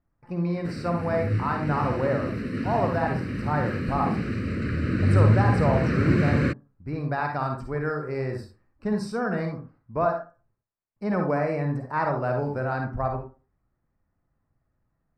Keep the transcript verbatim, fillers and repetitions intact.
me in some way I'm not aware of. All of that is entirely possible. And so if that's all true, then being back on Twitter is concerning, but in a way and at a level that I'm probably